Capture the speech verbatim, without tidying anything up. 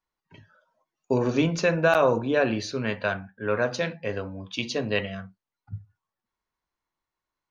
Urdintzen da ogia lizunetan, loratzen edo mutxitzen denean.